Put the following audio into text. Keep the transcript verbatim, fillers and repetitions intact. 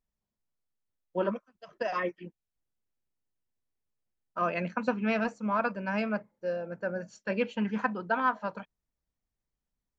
ولا ممكن تخطئ عادي؟ اه يعني خمسة في المية بس معرض ان هي ما ت- ما ت- ما تستجيبش ان في حد قدامها فتروح.